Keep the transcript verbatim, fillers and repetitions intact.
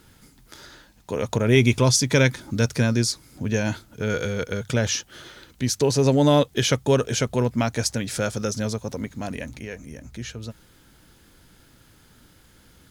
Akkor, akkor a régi klasszikerek, Dead Kennedys, ugye ö, ö, ö, Clash, Pistols ez a vonal, és akkor, és akkor ott már kezdtem így felfedezni azokat, amik már ilyen, ilyen, ilyen kisebb.